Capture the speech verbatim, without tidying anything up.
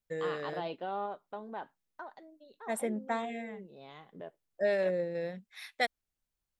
เอ่ะอะไรออก็ต้องแบบเอาอันนี้เอาพาเซอันนี้นต้าอย่างเงี้ยแบบเออแต่